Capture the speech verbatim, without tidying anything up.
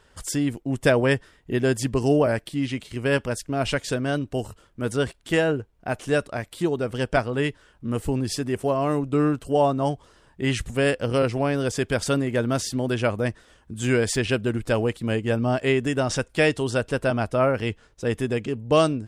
sportive Outaouais. Élodie Brault, à qui j'écrivais pratiquement à chaque semaine pour me dire quel athlète à qui on devrait parler, me fournissait des fois un ou deux, trois noms. Et je pouvais rejoindre ces personnes, et également Simon Desjardins du Cégep de l'Outaouais qui m'a également aidé dans cette quête aux athlètes amateurs. Et ça a été de bonnes